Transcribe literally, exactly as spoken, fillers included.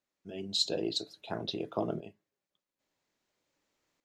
Mainstays of the county economy.